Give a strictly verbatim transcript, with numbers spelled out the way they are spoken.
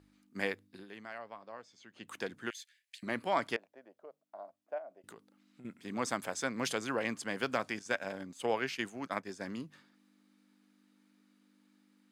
Mais les meilleurs vendeurs, c'est ceux qui écoutaient le plus. Puis même pas en qualité d'écoute, en temps d'écoute. Mm. Puis moi, ça me fascine. Moi, je te dis, Ryan, tu m'invites dans tes, euh, une soirée chez vous, dans tes amis.